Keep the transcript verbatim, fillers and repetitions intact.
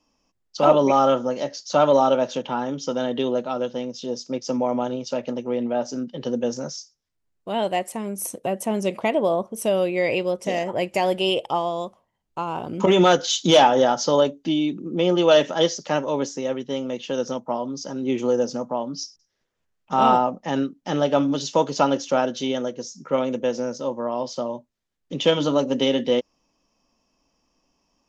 So I have Oh, a lot of like ex so I have a lot of extra time. So then I do like other things to just make some more money so I can like reinvest in, into the business. wow, that sounds that sounds incredible. So you're able to Yeah. like delegate all um Pretty much, yeah, yeah. So like the mainly what I, I just kind of oversee everything, make sure there's no problems, and usually there's no problems. oh, Uh, and and like I'm just focused on like strategy and like just growing the business overall. So in terms of like the day to day,